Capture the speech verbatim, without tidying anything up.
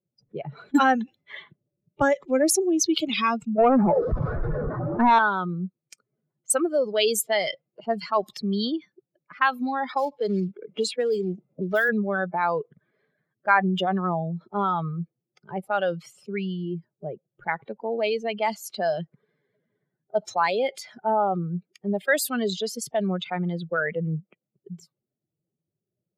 Yeah. Um, but what are some ways we can have more hope? Um, some of the ways that have helped me have more hope and just really learn more about God in general. Um, I thought of three like practical ways, I guess, to apply it. Um, and the first one is just to spend more time in His Word. And it's